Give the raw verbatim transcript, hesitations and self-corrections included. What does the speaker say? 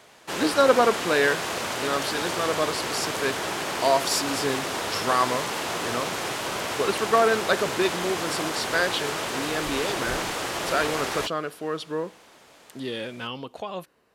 This is not about a player, you know what I'm saying? It's not about a specific off-season drama, you know? But it's regarding like a big move and some expansion in the N B A, man. Ty, you want to touch on it for us, bro? Yeah, now I'm a qualify.